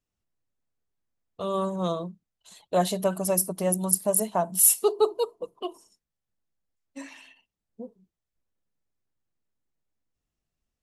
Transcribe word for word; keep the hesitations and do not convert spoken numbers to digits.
Aham. Eu acho então que eu só escutei as músicas erradas.